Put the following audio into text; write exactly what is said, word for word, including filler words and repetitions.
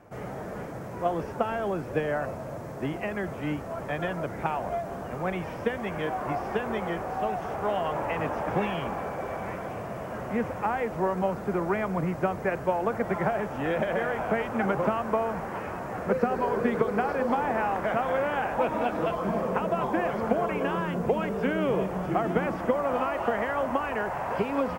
Well, the style is there, the energy, and then the power. And when he's sending it, he's sending it so strong, and it's clean. His eyes were almost to the rim when he dunked that ball. Look at the guys, yeah. Gary Payton and Mutombo. Mutombo would be go, not in my house, not with that. How about this, forty-nine point two, our best score of the night for Harold Miner. He was